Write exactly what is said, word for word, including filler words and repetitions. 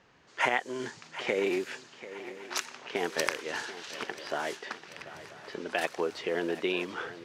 Patton Cave camp area, campsite. It's in the backwoods here in the Deem.